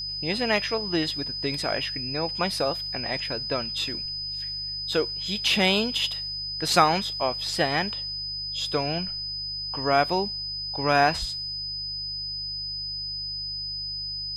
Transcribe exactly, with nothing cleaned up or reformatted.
Here's an actual list with the things I actually know of myself and actually done too. So he changed the sounds of sand, stone, gravel, grass,